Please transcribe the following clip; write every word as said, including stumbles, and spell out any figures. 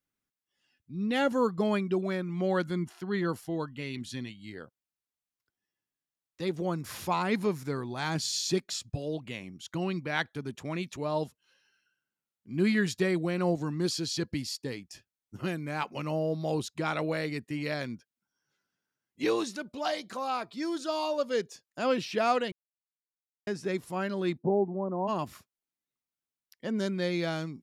Never going to win more than three or four games in a year. They've won five of their last six bowl games, going back to the twenty twelve New Year's Day win over Mississippi State. And that one almost got away at the end. Use the play clock. Use all of it. I was shouting as they finally pulled one off. And then they um,